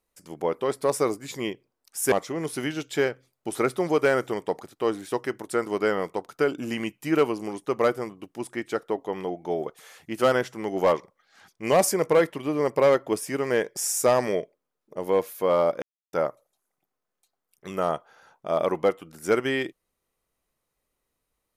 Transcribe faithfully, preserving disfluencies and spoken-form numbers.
двубоя. Тоест това са различни мачове, но се вижда, че посредством владеенето на топката, т.е. високия процент владеене на топката, лимитира възможността Брайтън да допуска и чак толкова много голове. И това е нещо много важно. Но аз си направих труда да направя класиране само в ета на а, Роберто Де Зерби